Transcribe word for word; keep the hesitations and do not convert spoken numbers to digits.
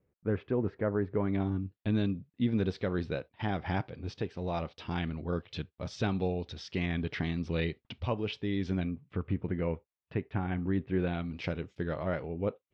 there's still discoveries going on. And then even the discoveries that have happened, this takes a lot of time and work to assemble, to scan, to translate, to publish these, and then for people to go take time, read through them and try to figure out, all right, well, what